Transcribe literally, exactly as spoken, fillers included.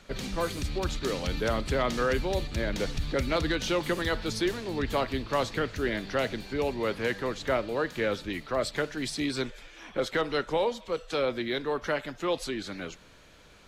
From Carson Sports Grill in downtown Maryville, and uh, got another good show coming up this evening. We'll be talking cross country and track and field with head coach Scott Lorick as the cross country season has come to a close, but uh, the indoor track and field season is